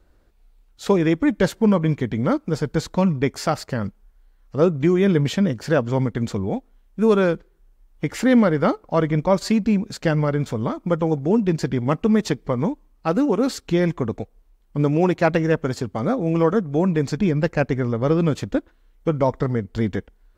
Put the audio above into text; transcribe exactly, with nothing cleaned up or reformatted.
So இதை எப்படி test பண்ணணும் அப்படின்னு கேட்டிங்கன்னா, இந்த டெஸ்ட் கால் டெக்ஸா ஸ்கேன், அதாவது டியூயல் எமிஷன் எக்ஸ்ரே அப்சார்மெட்ரின்னு சொல்லுவோம். இது ஒரு எக்ஸ்ரே மாதிரி தான், are you can call CT scan மாதிரின்னு சொல்லலாம். பட் உங்கள் போன் டென்சிட்டி மட்டுமே செக் பண்ணும். அது ஒரு ஸ்கேல் கொடுக்கும். அந்த மூணு கேட்டகரியாக பிரிச்சிருப்பாங்க. உங்களோட போன் டென்சிட்டி எந்த கேட்டகரியில் வருதுன்னு வச்சுட்டு ஒரு டாக்டர் மே ட்ரீட் இட்.